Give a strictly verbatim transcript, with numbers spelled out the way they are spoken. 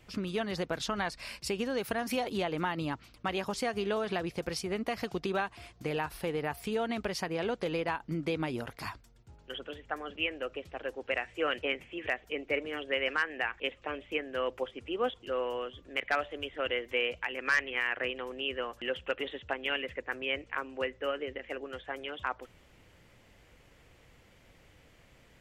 millones de personas, seguido de Francia y Alemania. María José Aguiló es la vicepresidenta ejecutiva de la Federación Empresarial Hotelera de Mallorca. Nosotros estamos viendo que esta recuperación en cifras en términos de demanda están siendo positivos. Los mercados emisores de Alemania, Reino Unido, los propios españoles que también han vuelto desde hace algunos años a